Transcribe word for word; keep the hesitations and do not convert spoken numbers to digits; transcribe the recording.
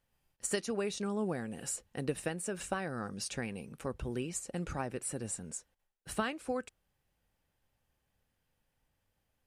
situational awareness, and defensive firearms training for police and private citizens. Find four